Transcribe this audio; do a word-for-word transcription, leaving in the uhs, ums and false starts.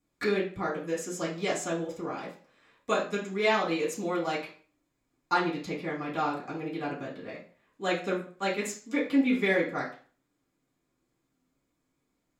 good part of this is like, yes, I will thrive. But the reality, it's more like, I need to take care of my dog. I'm going to get out of bed today. Like, the like it's it can be very practical.